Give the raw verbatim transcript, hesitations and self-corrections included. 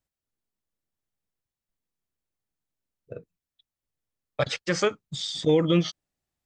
Açıkçası sorduğun